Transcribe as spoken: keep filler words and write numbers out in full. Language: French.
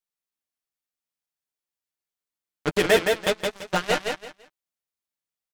Ok, même, même, même, même,